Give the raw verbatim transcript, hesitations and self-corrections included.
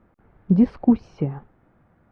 Дискуссия.